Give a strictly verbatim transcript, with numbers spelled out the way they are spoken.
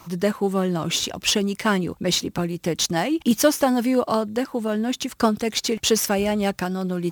oddechu wolności, o przenikaniu myśli politycznej i co stanowiło o oddechu wolności w kontekście przyswajania kanonu literatury.